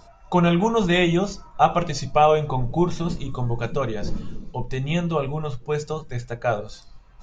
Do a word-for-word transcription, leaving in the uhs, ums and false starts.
Con algunos de ellos ha participado en concursos y convocatorias, obteniendo algunos puestos destacados.